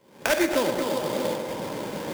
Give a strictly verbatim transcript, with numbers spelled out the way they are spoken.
Habitants